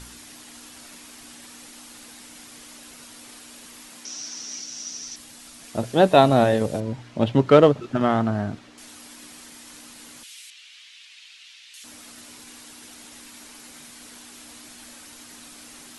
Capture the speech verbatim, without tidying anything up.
أنا سمعت عنها، أيوة أيوة، مش من القاهرة بس سامع عنها يعني.